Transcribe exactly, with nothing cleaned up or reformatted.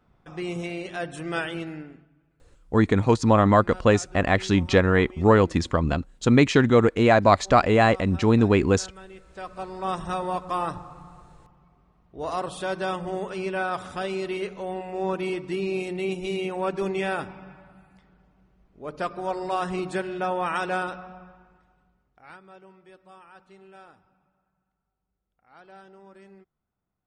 Or you can host them on our marketplace and actually generate royalties from them. So make sure to go to A I box dot A I and join the waitlist. وأرشده إلى خير أمور دينه ودنياه وتقوى الله جل وعلا عمل بطاعة الله على نور